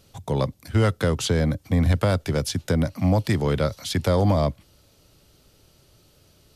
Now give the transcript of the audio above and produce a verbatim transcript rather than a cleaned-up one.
hyökkäykseen, niin he päättivät sitten motivoida sitä omaa